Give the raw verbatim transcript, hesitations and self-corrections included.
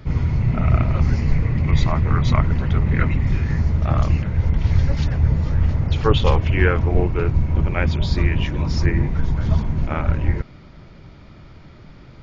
uh, Osaka or Osaka for Tokyo. Um, first off, you have a little bit of a nicer seat, as you can see. Uh, you